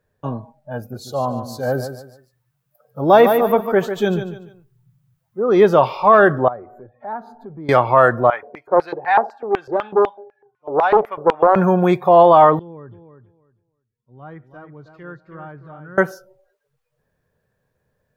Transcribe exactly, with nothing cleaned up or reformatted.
As the song says, the life of a Christian really is a hard life. It has to be a hard life because it has to resemble the life of the one whom we call our Lord. A life that was characterized on earth